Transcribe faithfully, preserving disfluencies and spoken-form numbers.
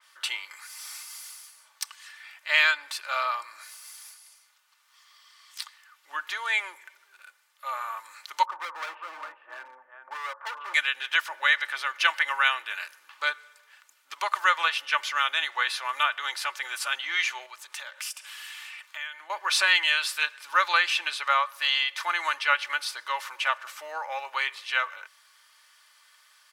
thirteen. And um, we're doing um, the book of Revelation, and we're approaching it in a different way because we're jumping around in it. But the book of Revelation jumps around anyway, so I'm not doing something that's unusual with the text. And what we're saying is that Revelation is about the twenty-one judgments that go from chapter four all the way to